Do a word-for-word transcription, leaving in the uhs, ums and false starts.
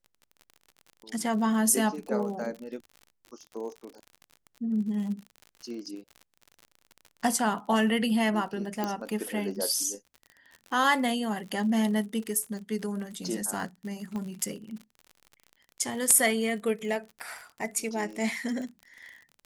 तो अच्छा, वहां से देखिए क्या आपको। होता है, मेरे कुछ दोस्त उधर। हम्म हम्म। जी जी। अच्छा, ऑलरेडी है वहां पे देखिए मतलब किस्मत आपके किधर ले फ्रेंड्स। जाती है। हाँ, नहीं और क्या, मेहनत भी किस्मत भी दोनों जी चीजें हाँ। साथ में होनी चाहिए। चलो सही है, गुड लक। अच्छी जी। बात है।